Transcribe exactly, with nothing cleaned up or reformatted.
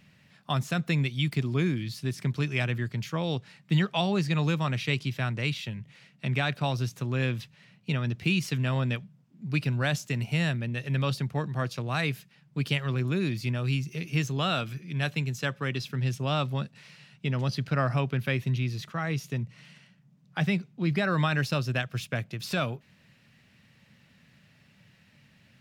on something that you could lose that's completely out of your control, then you're always going to live on a shaky foundation. And God calls us to live, you know, in the peace of knowing that we can rest in Him, and the, in the most important parts of life, we can't really lose. You know, He's His love. Nothing can separate us from His love. You know, once we put our hope and faith in Jesus Christ, and I think we've got to remind ourselves of that perspective. So,